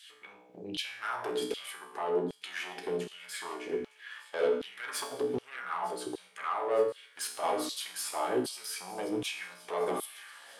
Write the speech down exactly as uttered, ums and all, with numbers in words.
não tinha nada de tráfego pago do jeito que a gente conhece hoje. Era primeiro só do jornal, você comprava espaços, tinha sites assim, mas não tinha plataforma